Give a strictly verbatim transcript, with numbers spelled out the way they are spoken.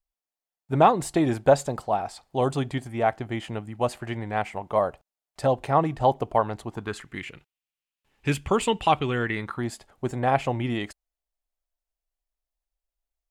The Mountain State is best in class, largely due to the activation of the West Virginia National Guard to help county health departments with the distribution. His personal popularity increased with the national media